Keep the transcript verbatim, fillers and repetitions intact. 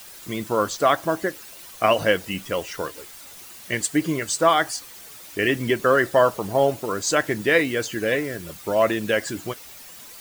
mean for our stock market? I'll have details shortly. And speaking of stocks, they didn't get very far from home for a second day yesterday, and the broad indexes went